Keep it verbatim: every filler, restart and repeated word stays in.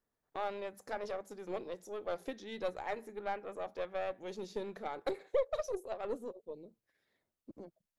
Und jetzt kann ich aber zu diesem Hund nicht zurück, weil Fidschi das einzige Land ist auf der Welt, wo ich nicht hin kann. Das ist auch alles so, ne?